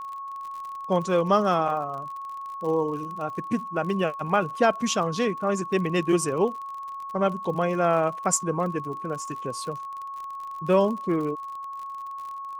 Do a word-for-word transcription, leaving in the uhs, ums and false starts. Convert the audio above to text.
Contrairement à, au, à la pépite Lamine Yamal, qui a pu changer quand ils étaient menés deux zéro. On a vu comment il a facilement débloqué la situation. Donc, euh,